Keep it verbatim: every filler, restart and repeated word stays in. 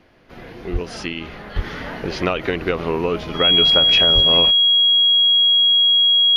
we will see. It's not going to be able to load to the RandoSlap channel though.